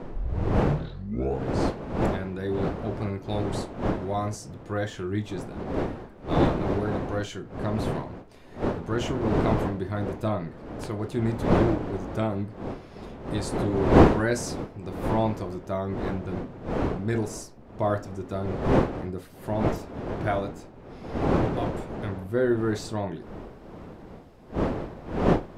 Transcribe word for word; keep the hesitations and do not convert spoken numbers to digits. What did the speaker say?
and they will open and close once the pressure reaches them. Uh, now where the pressure comes from. The pressure will come from behind the tongue. So what you need to do with the tongue is to press the front of the tongue and the middle part of the tongue in the front palate up and very very strongly.